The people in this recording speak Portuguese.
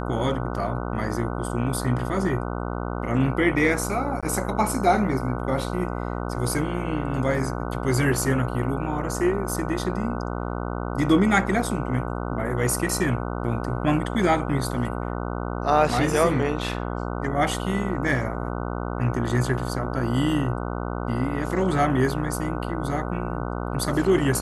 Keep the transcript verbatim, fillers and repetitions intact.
código e tal, mas eu costumo sempre fazer, para não perder essa, essa capacidade mesmo, né? Porque eu acho que se você não, não vai, tipo, exercendo aquilo, uma hora você, você deixa de, de dominar aquele assunto, né? Vai, vai esquecendo. Então tem que tomar muito cuidado com isso também. Ah, sim, mas, realmente. Assim, eu acho que, né, a inteligência artificial tá aí e é para usar mesmo, mas tem que usar com, com sabedoria.